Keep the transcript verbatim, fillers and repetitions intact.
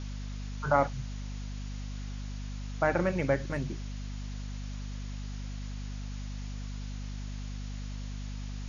Spiderman नहीं, Batman की।